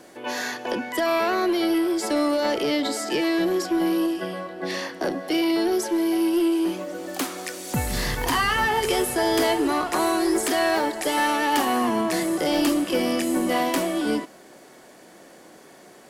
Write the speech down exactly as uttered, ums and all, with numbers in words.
Adore me, so what, you just use me, abuse me. I guess I let my own self down, thinking that you